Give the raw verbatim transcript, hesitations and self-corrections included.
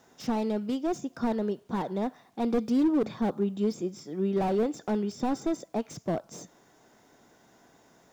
China's biggest economic partner, and the deal would help reduce its reliance on resources exports.